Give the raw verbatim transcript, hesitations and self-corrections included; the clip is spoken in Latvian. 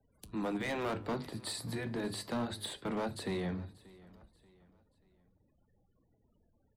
Man vienmēr paticis dzirdēt stāstus par vecajiem.